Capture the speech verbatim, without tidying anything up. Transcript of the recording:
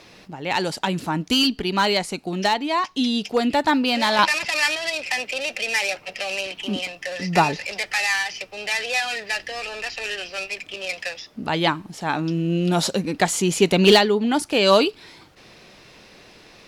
¿vale? A, los, a infantil, primaria, secundaria y cuenta también no, a la... Estamos hablando de infantil y primaria, cuatro mil quinientos. Vale. De, para secundaria el dato ronda sobre los dos mil quinientos. Vaya, o sea, unos, casi siete mil alumnos que hoy